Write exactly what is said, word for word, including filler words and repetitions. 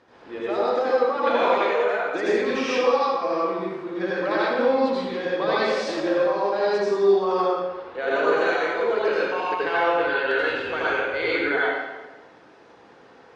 The outside of the they do show up. Uh, we, we've had raccoons, we've had mice, we've had all kinds of little. Uh, yeah, I know that. I go like this off the tower and they're just kind of a